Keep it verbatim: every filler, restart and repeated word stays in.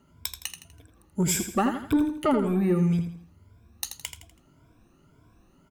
òṣùpá tó ń tàn lórí omi.